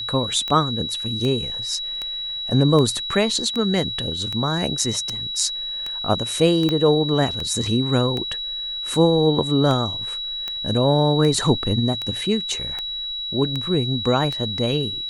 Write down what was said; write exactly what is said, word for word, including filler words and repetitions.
correspondence for years, and the most precious mementos of my existence are the faded old letters that he wrote, full of love, and always hoping that the future would bring brighter days.